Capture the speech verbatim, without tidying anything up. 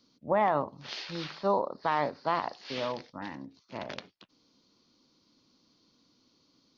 Well, he thought about that, the old man said.